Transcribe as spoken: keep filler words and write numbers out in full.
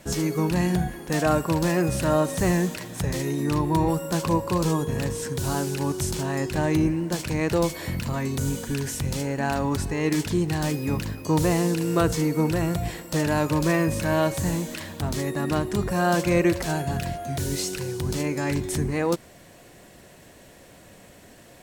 ごめんてらごめんさせん誠意を持った心です不安を伝えたいんだけどあいにくセーラーを捨てる気ないよごめんマジごめんてらごめんさせん飴玉とかあげるから許してお願い爪を